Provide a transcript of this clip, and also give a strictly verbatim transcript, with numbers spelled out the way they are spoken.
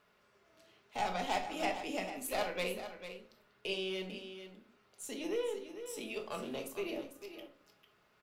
Have a happy, happy, happy Saturday. And see you then. See you on the next video.